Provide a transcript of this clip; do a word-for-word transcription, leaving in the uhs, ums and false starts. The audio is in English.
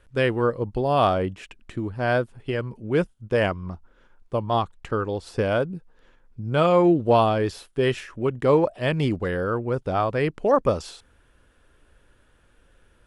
they were obliged to have him with them. The Mock Turtle said, "No wise fish would go anywhere without a porpoise."